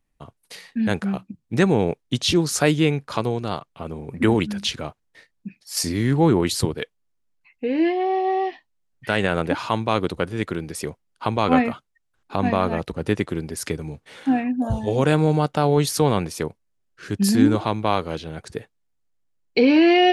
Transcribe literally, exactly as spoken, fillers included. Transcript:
うんうんなんか、でも一応再現可能な、あの、料理うんうんたちが、すごい美味しそうで、ええダイナーなんでハンバーグとか出てくるんですよ。ハンバーガーはい、か。ハンバーはいはい、ガーとか出てくるんですけども、はいはい。これもまた美味しそうなんですよ。普通のうんハンバーガーじゃなくて。え